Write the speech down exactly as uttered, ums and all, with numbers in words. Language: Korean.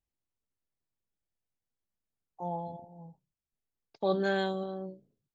어, 저는